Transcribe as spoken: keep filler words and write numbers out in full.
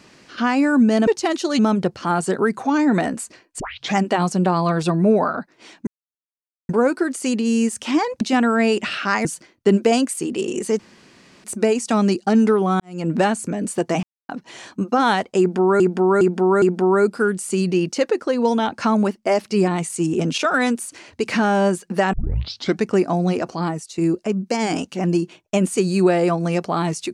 higher minimum potentially deposit requirements, ten thousand dollars or more. Brokered C Ds can generate higher than bank C Ds. It's based on the underlying investments that they have. But a, bro- bro- bro- brokered C D typically will not come with F D I C insurance because that typically only applies to a bank, and the N C U A only applies to